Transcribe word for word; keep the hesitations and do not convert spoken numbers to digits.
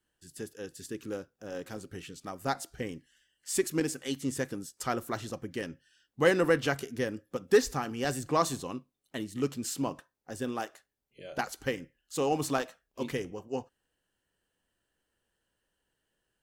uh, testicular uh, cancer patients. Now that's pain. Six minutes and eighteen seconds, Tyler flashes up again. Wearing the red jacket again, but this time he has his glasses on and he's looking smug. As in like, yeah. that's pain. So almost like, okay, well, well